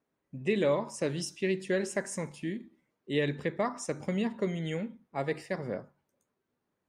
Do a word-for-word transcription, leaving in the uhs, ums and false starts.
Dès lors, sa vie spirituelle s'accentue et elle prépare sa première communion avec ferveur.